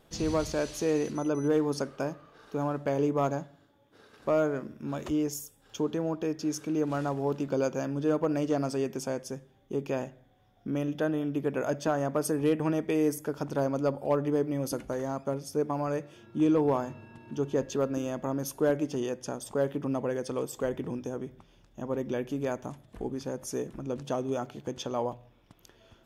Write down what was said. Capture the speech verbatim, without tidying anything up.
छः बार शायद से मतलब रिवाइव हो सकता है, तो हमारा पहली बार है। पर ये छोटे मोटे चीज़ के लिए मरना बहुत ही गलत है, मुझे यहाँ पर नहीं जाना चाहिए था शायद से। ये क्या है? Milton indicator. अच्छा, यहाँ पर से रेड होने पे इसका खतरा है, मतलब और रिवाइव नहीं हो सकता। यहाँ पर सिर्फ हमारे येलो हुआ है, जो कि अच्छी बात नहीं है। यहाँ पर हमें स्क्वायर की चाहिए। अच्छा, स्क्वायर की ढूंढना पड़ेगा। चलो स्क्वायर की ढूंढते हैं अभी। यहाँ पर एक लड़की गया था, वो भी शायद से मतलब जादू आँखें का चला हुआ।